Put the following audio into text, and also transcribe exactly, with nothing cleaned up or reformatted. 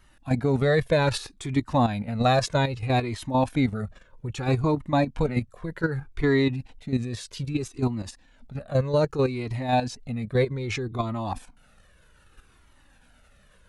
I go very fast to decline, and last night had a small fever, which I hoped might put a quicker period to this tedious illness, but unluckily it has in a great measure gone off.